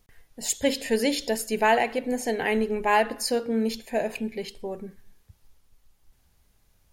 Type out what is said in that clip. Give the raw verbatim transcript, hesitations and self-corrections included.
Es spricht für sich, dass die Wahlergebnisse in einigen Wahlbezirken nicht veröffentlicht wurden.